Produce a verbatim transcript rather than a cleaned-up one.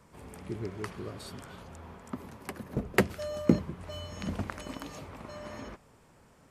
gübre kullansınlar.